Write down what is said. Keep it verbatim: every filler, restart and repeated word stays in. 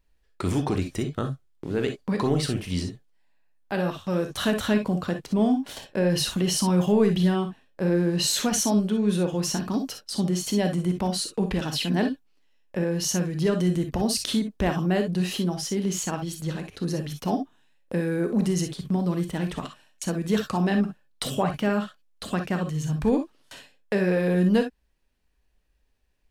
que vous collectez, hein, vous avez, oui. Comment ils sont utilisés ? Alors, euh, très très concrètement, euh, sur les cent euros, eh bien, euh, soixante-douze euros cinquante sont destinés à des dépenses opérationnelles. Euh, ça veut dire des dépenses qui permettent de financer les services directs aux habitants euh, ou des équipements dans les territoires. Ça veut dire quand même trois quarts, trois quarts des impôts. Euh, ne